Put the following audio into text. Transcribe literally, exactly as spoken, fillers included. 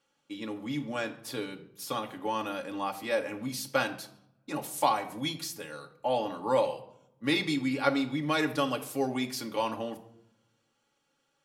you know, we went to Sonic Iguana in Lafayette and we spent, you know, five weeks there all in a row. Maybe we, I mean, we might have done like four weeks and gone home